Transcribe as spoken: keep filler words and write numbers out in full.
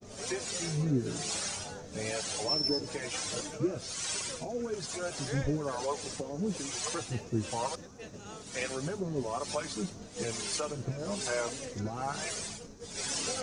fifty years and a lot of dedication. Yes, always glad to support our local farmers and Christmas tree farmers. And remember, a lot of places in southern town have live